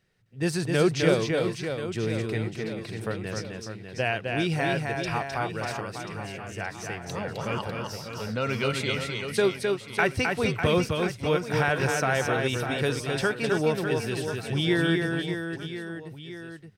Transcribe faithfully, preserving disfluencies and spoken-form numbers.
This is this no is joke. No joke. Julian can, can, can confirm this. this that, that we had, we had the top five restaurants in the exact same way. Oh, wow. So no negotiation. So, so, so I think I we think both, both, both had a sigh of relief because Turkey and the Wolf is this weird, weird, weird, weird.